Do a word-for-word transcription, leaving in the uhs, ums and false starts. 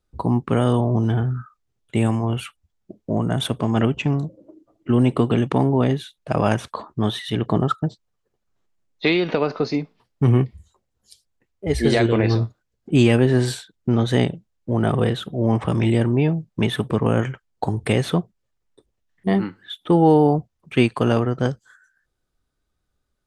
comprado una, digamos, una sopa Maruchan. Lo único que le pongo es Tabasco. No sé si lo conozcas. Sí, el Tabasco sí. Ujú. Ese Y es ya con lo... eso. Y a veces, no sé, una vez un familiar mío me hizo probar con queso. Eh, Ujú. estuvo rico, la verdad.